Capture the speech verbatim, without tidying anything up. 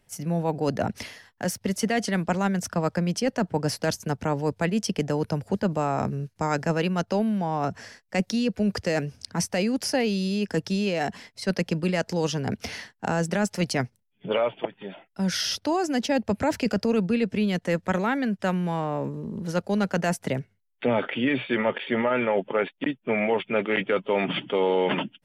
седьмого года. С председателем парламентского комитета по государственно-правовой политике Даутом Хутаба поговорим о том, какие пункты остаются и какие все-таки были отложены. Здравствуйте. Здравствуйте. Что означают поправки, которые были приняты парламентом в закон о кадастре? Так, если максимально упростить, ну, можно говорить о том, что